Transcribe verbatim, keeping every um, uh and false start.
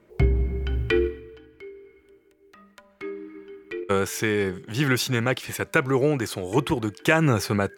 Euh, c'est Vive le cinéma qui fait sa table ronde et son retour de Cannes ce matin.